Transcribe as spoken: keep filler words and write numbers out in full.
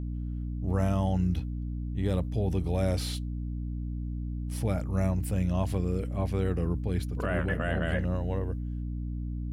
round, you got to pull the glass flat round thing off of the off of there to replace the right, right, right, right. or whatever.